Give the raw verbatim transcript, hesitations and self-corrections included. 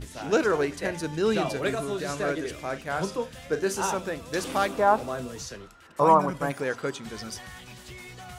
literally tens of millions of people who download this podcast. But this is something, this podcast, along with, frankly, our coaching business,